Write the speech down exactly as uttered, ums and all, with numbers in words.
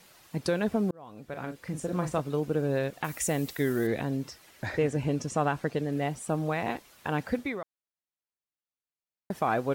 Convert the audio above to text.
I don't know if I'm wrong, but I consider myself a little bit of an accent guru, and there's a hint of South African in there somewhere, and I could be wrong. If I would